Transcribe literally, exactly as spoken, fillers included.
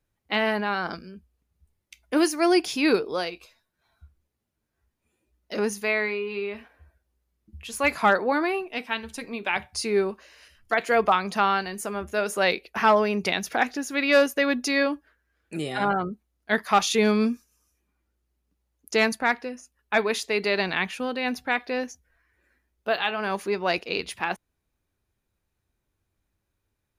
And um, it was really cute. Like, it was very just like heartwarming. It kind of took me back to retro Bangtan and some of those like Halloween dance practice videos they would do. Yeah. Um, or costume dance practice. I wish they did an actual dance practice, but I don't know if we've like aged past.